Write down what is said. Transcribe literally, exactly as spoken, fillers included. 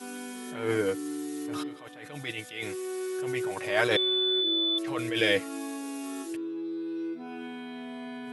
เออก็คือเขาใช้เครื่องบินจริงๆเครื่องบินของแท้เลยชนไปเลย